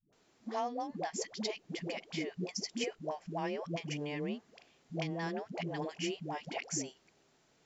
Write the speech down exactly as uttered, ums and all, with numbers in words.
How long does it take to get to Institute of Bioengineering and Nanotechnology by taxi?